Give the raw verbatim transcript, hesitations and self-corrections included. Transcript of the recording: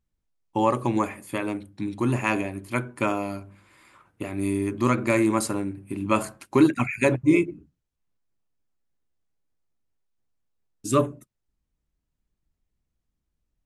هو رقم واحد فعلا من كل حاجة، يعني تراك آه، يعني دورك جاي مثلا، البخت، كل الحاجات دي. بالظبط.